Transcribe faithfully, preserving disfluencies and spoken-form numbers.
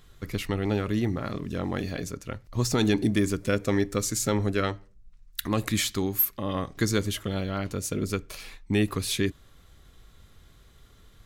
Érdekes, mert hogy nagyon rímel ugye a mai helyzetre. Hoztam egy ilyen idézetet, amit azt hiszem, hogy a Nagy Kristóf a közéletiskolája által szervezett Nékosz sét